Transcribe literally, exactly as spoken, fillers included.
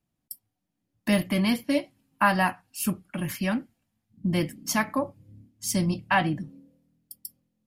Pertenece a la subregión del Chaco semiárido.